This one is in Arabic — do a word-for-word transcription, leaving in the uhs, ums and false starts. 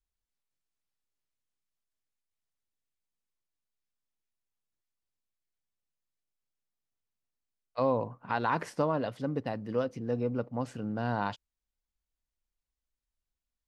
اه، على عكس طبعا الافلام بتاعت دلوقتي اللي جايب لك مصر انها